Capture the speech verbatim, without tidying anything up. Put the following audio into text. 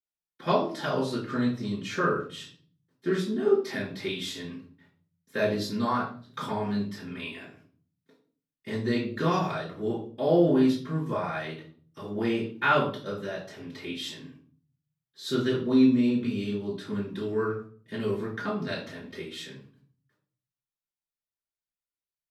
Paul tells the Corinthian church, there's no temptation that is not common to man, and that God will always provide a way out of that temptation so that we may be able to endure and overcome that temptation.